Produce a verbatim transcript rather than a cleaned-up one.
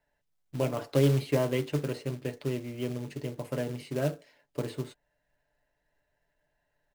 Bueno, estoy en mi ciudad de hecho, pero siempre estuve viviendo mucho tiempo fuera de mi ciudad, por eso